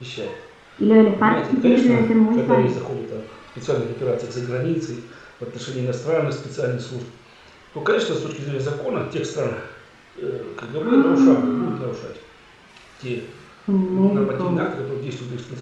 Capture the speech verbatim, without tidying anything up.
Или элефант, конечно, когда речь заходит о специальных операциях за границей, в отношении иностранных специальных служб, то, конечно, с точки зрения закона, тех стран КГБ нарушал, будет нарушать те нормативные акты, которые действуют в